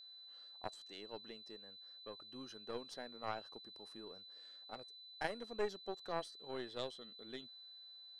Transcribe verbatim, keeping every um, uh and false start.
adverteren op LinkedIn en welke do's en don'ts zijn er nou eigenlijk op je profiel. En aan het einde van deze podcast hoor je zelfs een link